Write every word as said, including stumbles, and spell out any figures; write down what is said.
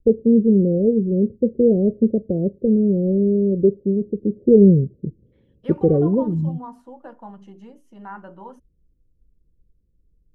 pouquinho de mais junto, porque acham que a pasta não é docinho o suficiente. E E por como aí não vai. consumo açúcar, como te disse, nada doce?